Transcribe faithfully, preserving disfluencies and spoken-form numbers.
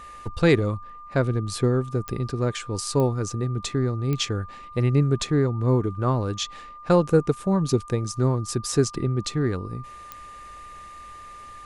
For Plato, having observed that the intellectual soul has an immaterial nature and an immaterial mode of knowledge, held that the forms of things known subsist immaterially.